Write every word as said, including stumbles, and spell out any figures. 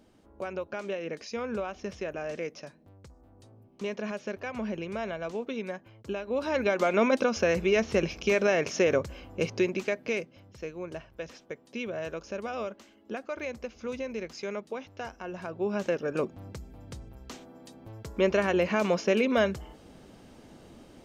Cuando cambia de dirección lo hace hacia la derecha. Mientras acercamos el imán a la bobina, la aguja del galvanómetro se desvía hacia la izquierda del cero. Esto indica que, según la perspectiva del observador, la corriente fluye en dirección opuesta a las agujas del reloj. Mientras alejamos el imán,